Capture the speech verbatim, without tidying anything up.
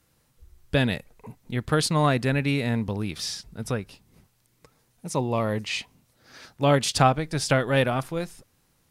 Bennett, your personal identity and beliefs. That's like, that's a large, large topic to start right off with.